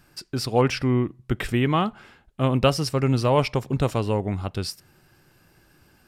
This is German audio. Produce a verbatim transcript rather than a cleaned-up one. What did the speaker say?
ist Rollstuhl bequemer. Äh, und das ist, weil du eine Sauerstoffunterversorgung hattest.